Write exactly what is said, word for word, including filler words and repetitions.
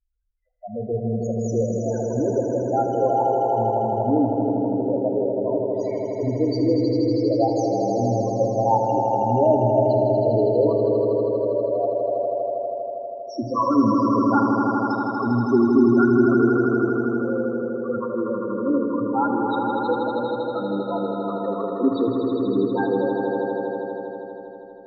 La modernizzazione, io per caso ha un cambiamento del governo e di conseguenza questi ragazzi non vengono preparati a nuovi posti di lavoro, si trovano in difficoltà, con un difficoltà di lavoro, con vari sono cercati di fare un lavoro, ma per questo si deve dare